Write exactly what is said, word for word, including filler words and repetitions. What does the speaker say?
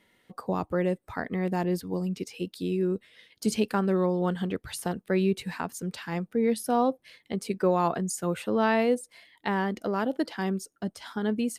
cooperative partner that is willing to take you to take on the role one hundred percent for you, to have some time for yourself and to go out and socialize. And a lot of the times, a ton of these